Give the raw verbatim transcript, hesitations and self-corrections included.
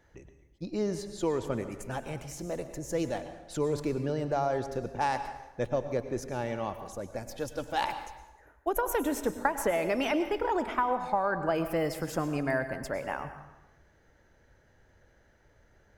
He is Soros-funded. It's not anti-Semitic to say that. Soros gave a million dollars to the PAC that helped get this guy in office. Like, that's just a fact. Well, it's also just depressing. I mean, I mean, think about like how hard life is for so many Americans right now.